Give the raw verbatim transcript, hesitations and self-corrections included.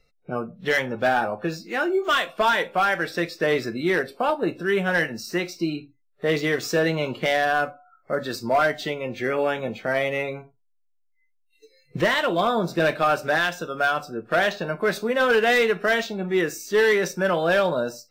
you know, during the battle. Because, you know, you might fight five or six days of the year. It's probably three hundred sixty days a year of sitting in camp or just marching and drilling and training. That alone is going to cause massive amounts of depression. Of course, we know today depression can be a serious mental illness.